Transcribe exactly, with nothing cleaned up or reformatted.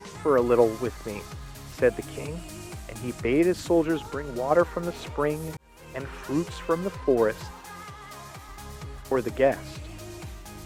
for a little with me," said the king, and he bade his soldiers bring water from the spring and fruits from the forest for the guest.